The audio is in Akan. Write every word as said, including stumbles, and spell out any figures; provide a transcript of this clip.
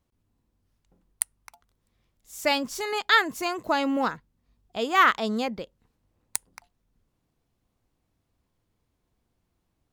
Sɛ nkyene ante nkwan mu a, ɛyɛ a ɛnyɛ dɛ.